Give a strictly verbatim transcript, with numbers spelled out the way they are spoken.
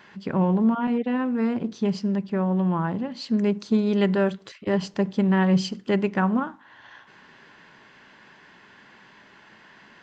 iki oğlum ayrı ve iki yaşındaki oğlum ayrı. Şimdi iki ile dört yaştakiler eşitledik ama